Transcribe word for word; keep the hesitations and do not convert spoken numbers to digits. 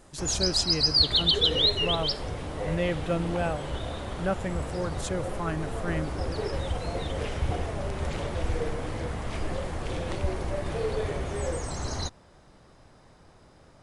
has associated the country with love, and they have done well. Nothing affords so fine a frame.